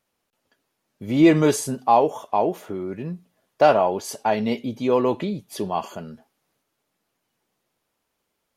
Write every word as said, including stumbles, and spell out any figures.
Wir müssen auch aufhören, daraus eine Ideologie zu machen.